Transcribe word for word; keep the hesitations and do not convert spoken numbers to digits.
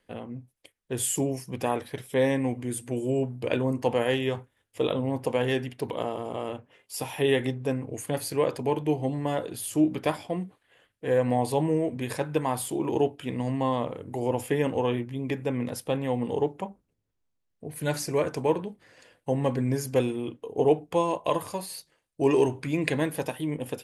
أم، الصوف بتاع الخرفان وبيصبغوه بألوان طبيعية. فالألوان الطبيعية دي بتبقى صحية جدا، وفي نفس الوقت برضو هم السوق بتاعهم آه، معظمه بيخدم على السوق الأوروبي، إن هم جغرافيا قريبين جدا من أسبانيا ومن أوروبا. وفي نفس الوقت برضو هم بالنسبة لأوروبا أرخص، والأوروبيين كمان فاتحين